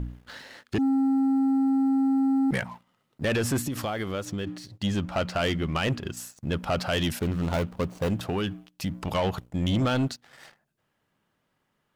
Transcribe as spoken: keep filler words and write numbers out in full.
Ja. Ja, das ist die Frage, was mit diese Partei gemeint ist. Eine Partei, die fünf Komma fünf Prozent holt, die braucht niemand.